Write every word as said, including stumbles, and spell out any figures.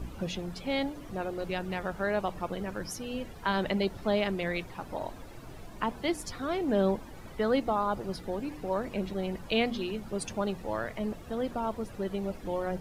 Pushing Tin, another movie I've never heard of, I'll probably never see, um, and they play a married couple. At this time, though, Billy Bob was forty-four, Angeline, Angie was twenty-four, and Billy Bob was living with Laura